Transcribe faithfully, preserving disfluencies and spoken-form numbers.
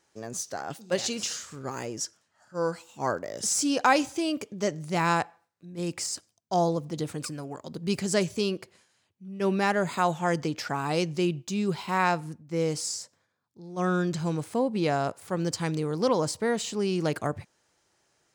and stuff, but yes. she tries her hardest. See, I think that that makes all of the difference in the world, because I think no matter how hard they try, they do have this learned homophobia from the time they were little, especially like our